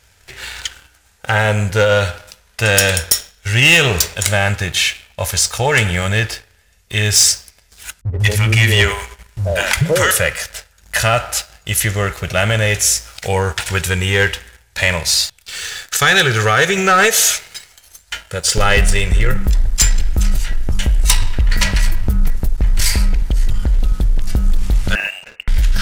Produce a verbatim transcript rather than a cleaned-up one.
And uh, the real advantage of a scoring unit is it will give you a perfect cut if you work with laminates or with veneered panels. Finally, the riving knife that slides in here.